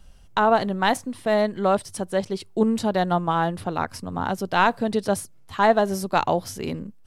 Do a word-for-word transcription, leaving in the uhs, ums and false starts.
aber in den meisten Fällen läuft es tatsächlich unter der normalen Verlagsnummer. Also da könnt ihr das teilweise sogar auch sehen.